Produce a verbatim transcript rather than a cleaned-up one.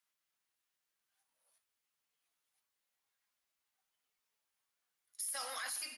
São, acho que